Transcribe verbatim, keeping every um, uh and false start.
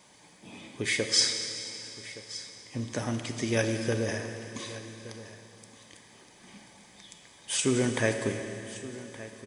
कोई शख्स इम्तिहान की तैयारी कर रहा है, स्टूडेंट है कोई